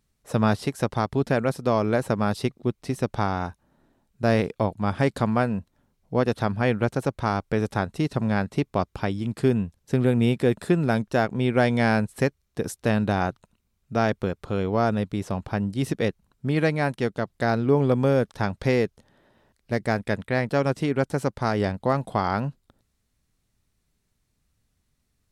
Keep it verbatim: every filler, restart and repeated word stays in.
สมาชิกสภาผู้แทนราษฎรและสมาชิกวุฒิสภาได้ออกมาให้คำมั่นว่าจะทำให้รัฐสภาเป็นสถานที่ทำงานที่ปลอดภัยยิ่งขึ้นซึ่งเรื่องนี้เกิดขึ้นหลังจากมีรายงาน Set the Standard ได้เปิดเผยว่าในปี สองพันยี่สิบเอ็ด มีรายงานเกี่ยวกับการล่วงละเมิดทางเพศและการกลั่นแกล้งเจ้าหน้าที่รัฐสภาอย่างกว้างขวาง